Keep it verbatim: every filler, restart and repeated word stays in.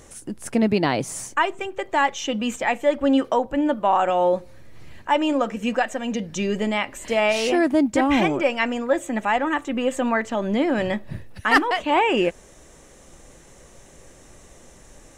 it's it's gonna be nice. I think that that should be. St- I feel like when you open the bottle. I mean, look, if you've got something to do the next day. Sure, then don't. Depending. I mean, listen, if I don't have to be somewhere till noon, I'm okay.